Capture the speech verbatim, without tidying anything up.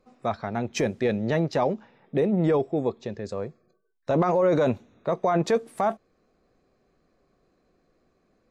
và khả năng chuyển tiền nhanh chóng đến nhiều khu vực trên thế giới. Tại bang Oregon, các quan chức phát